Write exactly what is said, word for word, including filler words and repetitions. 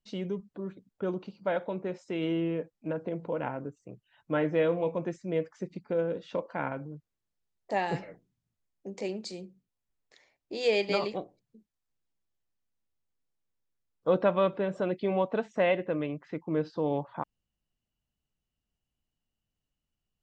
sentido por, pelo que, que vai acontecer na temporada, assim. Mas é um acontecimento que você fica chocado. Tá, entendi. E ele, Não, ele... eu tava pensando aqui em uma outra série também que você começou a